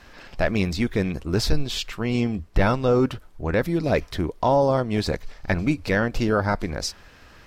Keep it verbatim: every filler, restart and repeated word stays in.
That means you can listen, stream, download, whatever you like to all our music, and we guarantee your happiness.